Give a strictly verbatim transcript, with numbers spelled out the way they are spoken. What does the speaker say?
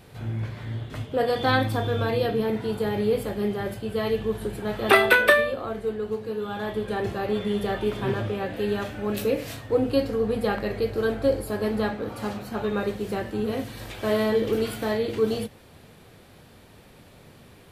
लगातार छापेमारी अभियान की जा रही है, सघन जांच की जा रही है गुप्त सूचना के आधार पर भी, और जो लोगों के द्वारा जो जानकारी दी जाती है थाना पे आके या फोन पे, उनके थ्रू भी जाकर के तुरंत सघन छापेमारी की जाती है। कल उन्नीस तारीख उन्नीस